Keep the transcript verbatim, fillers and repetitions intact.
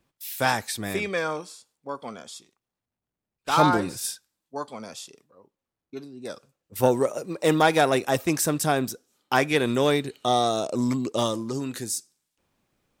Facts, man. Females, work on that shit. Guys, humbleness. Work on that shit, bro. Get it together. For, and my God, like, I think sometimes I get annoyed, uh, uh Loon, because